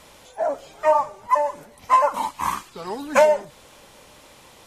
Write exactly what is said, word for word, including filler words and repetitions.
Ça